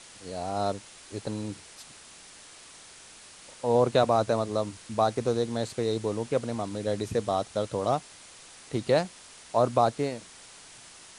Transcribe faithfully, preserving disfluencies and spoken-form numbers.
यार इतन और क्या बात है मतलब, बाकी तो देख मैं इस पे यही बोलूँ कि अपने मम्मी डैडी से बात कर थोड़ा, ठीक है। और बाकी